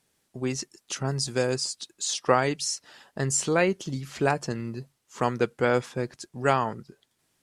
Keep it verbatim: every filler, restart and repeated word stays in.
with transverse stripes and slightly flattened from the perfect round.